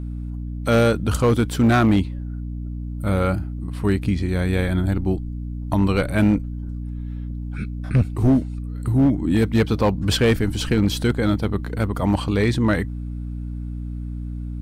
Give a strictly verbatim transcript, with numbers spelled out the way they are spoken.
Uh, de grote tsunami uh, voor je kiezen. Ja, jij en een heleboel anderen. En hoe, hoe je, hebt, je hebt het al beschreven in verschillende stukken en dat heb ik, heb ik allemaal gelezen, maar ik